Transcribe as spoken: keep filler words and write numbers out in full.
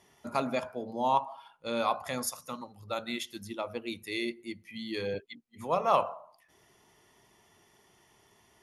un calvaire pour moi. Euh, après un certain nombre d'années, je te dis la vérité. Et puis, euh, et puis voilà.